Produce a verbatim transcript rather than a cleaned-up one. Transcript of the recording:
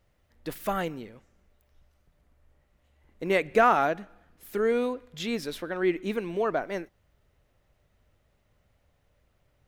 define you. And yet God, through Jesus, we're going to read even more about it. Man,